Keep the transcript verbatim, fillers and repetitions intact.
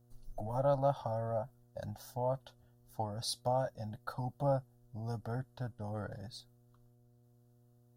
Guadalajara and fought for a spot in Copa Libertadores.